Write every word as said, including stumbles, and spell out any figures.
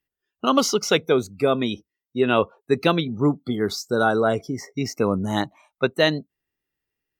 It almost looks like those gummy, you know, the gummy root beers that I like. He's he's doing that. But then